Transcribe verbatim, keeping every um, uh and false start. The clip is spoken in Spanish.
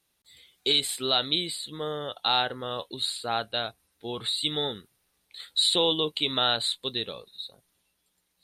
Es la misma arma usada por Simon, solo que más poderosa.